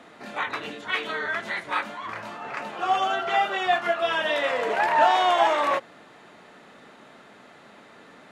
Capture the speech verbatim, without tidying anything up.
Go and Debbie, everybody! Go!